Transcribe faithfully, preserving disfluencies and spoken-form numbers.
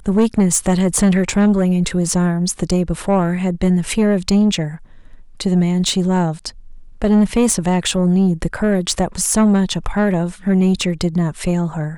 The weakness that had sent her trembling into his arms the day before had been the fear of danger to the man she loved, but in the face of actual need, the courage that was so much a part of her nature did not fail her.